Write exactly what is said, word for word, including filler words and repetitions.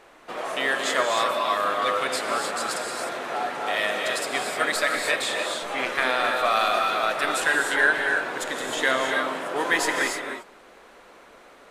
Here to show off our liquid submersion system. And just to give the thirty second pitch, we have uh, a demonstrator here which can show we're basically